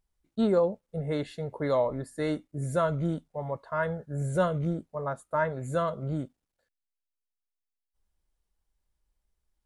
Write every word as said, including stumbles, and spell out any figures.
eel in Haitian Creole. You say zangui one more time, zangui one last time, zangui.